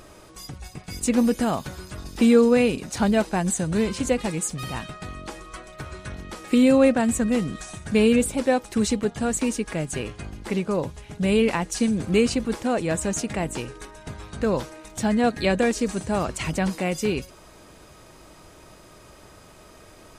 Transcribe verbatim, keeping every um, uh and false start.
지금부터 브이오에이 저녁 방송을 시작하겠습니다. 브이오에이 방송은 매일 새벽 두 시부터 세 시까지, 그리고 매일 아침 네 시부터 여섯 시까지, 또 저녁 여덟 시부터 자정까지